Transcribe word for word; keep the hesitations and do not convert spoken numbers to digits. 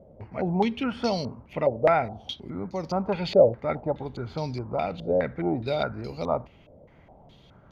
mas muitos são fraudados. O importante é ressaltar que a proteção de dados é prioridade. Eu relato